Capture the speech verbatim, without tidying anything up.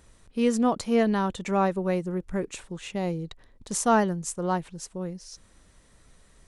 He is not here now to drive away the reproachful shade, to silence the lifeless voice.